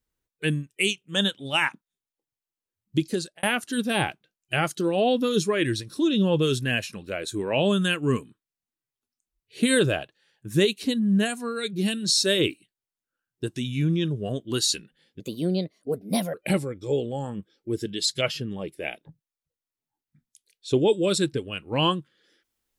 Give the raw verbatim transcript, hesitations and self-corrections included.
an eight-minute lap. Because after that, after all those writers, including all those national guys who are all in that room, hear that, they can never again say that the union won't listen, that the union would never, ever go along with a discussion like that. So what was it that went wrong?